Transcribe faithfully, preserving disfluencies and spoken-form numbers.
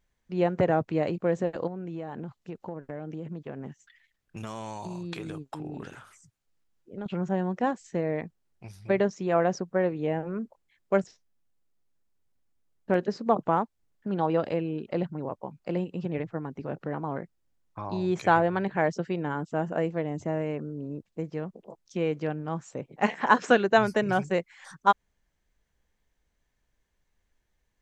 día en terapia y por ese un día nos que- cobraron diez millones. No, qué Y, locura. y nosotros no sabíamos qué hacer, Ujú. pero sí, ahora súper bien. Por suerte su papá, mi novio, él, él es muy guapo, él es ingeniero informático, es programador Oh, y qué sabe genial. manejar sus finanzas a diferencia de mí, de yo, que yo no sé, absolutamente no sé.